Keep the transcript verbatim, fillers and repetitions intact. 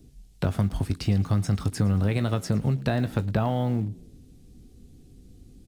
Davon profitieren Konzentration und Regeneration und deine Verdauung